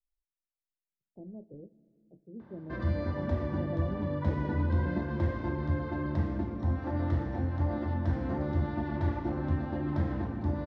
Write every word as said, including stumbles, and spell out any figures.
Tanmateix, estudis geomètrics revelen